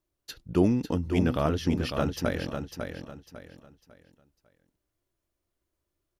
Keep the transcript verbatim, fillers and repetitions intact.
Dung- und mineralischen Bestandteilen.